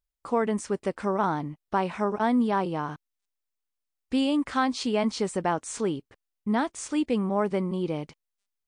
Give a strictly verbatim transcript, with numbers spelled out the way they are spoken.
Accordance with the Quran, by Harun Yahya. Being conscientious about sleep, not sleeping more than needed.